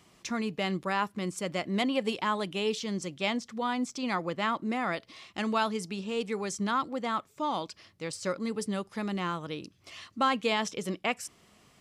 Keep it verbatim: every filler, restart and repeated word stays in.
Attorney Ben Brafman said that many of the allegations against Weinstein are without merit, and while his behavior was not without fault, there certainly was no criminality. My guest is an ex-